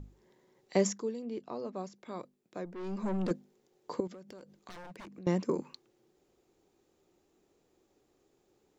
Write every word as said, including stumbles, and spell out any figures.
As schooling did all of us proud by bringing home the coveted Olympic medal.